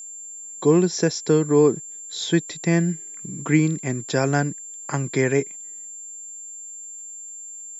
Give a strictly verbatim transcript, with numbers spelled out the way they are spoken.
Gloucester Road Swettenham Green and Jalan Anggerek